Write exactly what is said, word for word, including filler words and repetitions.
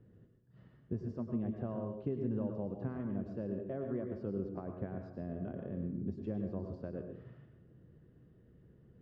This is something I tell kids and adults all the time, and I've said it every episode of this podcast, and, I, and Miss Jen has also said it.